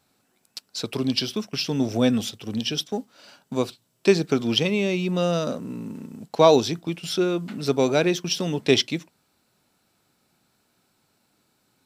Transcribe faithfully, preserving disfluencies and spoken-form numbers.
сътрудничество, включително военно сътрудничество. В тези предложения има клаузи, които са за България изключително тежки,